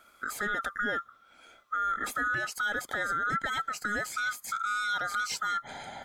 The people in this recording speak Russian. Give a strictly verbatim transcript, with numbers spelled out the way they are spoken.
История такая. Остальное, что я рассказываю, ну, понятно, что у нас есть и различные